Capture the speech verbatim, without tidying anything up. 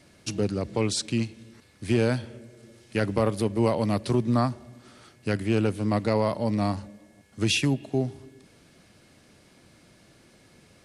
Służbę dla Polski, wie, jak bardzo była ona trudna, jak wiele wymagała ona wysiłku,